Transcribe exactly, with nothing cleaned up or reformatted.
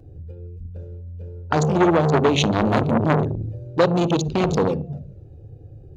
I see your reservation on my computer. Let me just cancel it.